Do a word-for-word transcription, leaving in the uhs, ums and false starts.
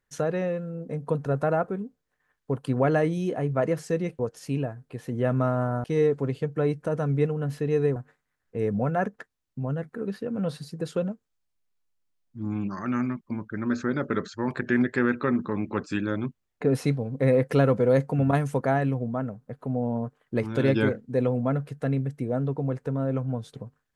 pensar en, en contratar a Apple, porque igual ahí hay varias series Godzilla que se llama, que por ejemplo ahí está también una serie de eh, Monarch, Monarch creo que se llama, no sé si te suena. Mm, No, no, no, como que no me suena, pero pues supongo que tiene que ver con, con Godzilla, ¿no? Que sí, po, eh, es claro, pero es como más enfocada en los humanos, es como la Ah, historia ya. que, de los humanos que están investigando como el tema de los monstruos.